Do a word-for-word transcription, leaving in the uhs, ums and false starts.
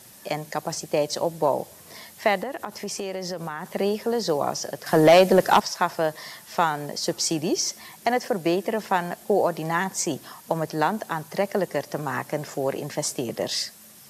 en capaciteitsopbouw. Verder adviseren ze maatregelen zoals het geleidelijk afschaffen van subsidies en het verbeteren van coördinatie om het land aantrekkelijker te maken voor investeerders.